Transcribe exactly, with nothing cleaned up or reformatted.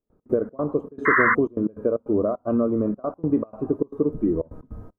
per quanto spesso confuso in letteratura, hanno alimentato un dibattito costruttivo.